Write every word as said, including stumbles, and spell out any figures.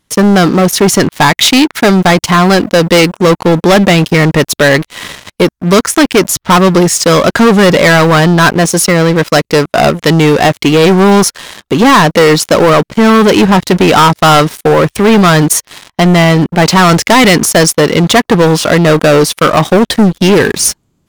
It's in the most recent fact sheet from Vitalant, the big local blood bank here in Pittsburgh. It looks like it's probably still a COVID-era one, not necessarily reflective of the new F D A rules. But yeah, there's the oral pill that you have to be off of for three months, and then Vitalant's guidance says that injectables are no-goes for a whole two years.